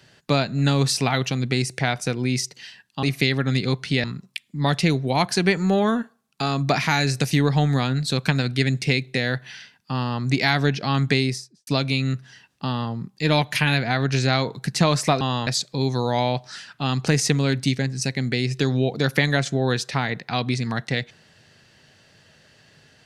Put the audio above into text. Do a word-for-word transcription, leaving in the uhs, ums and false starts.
but no slouch on the base paths at least. Um, favored on the O P S. Marte walks a bit more, um, but has the fewer home runs, so kind of a give and take there. Um, the average on base, slugging, um, it all kind of averages out. Ketel is slightly less overall. Um, plays similar defense at second base. Their war, their Fangraphs WAR is tied, Albies and Marte.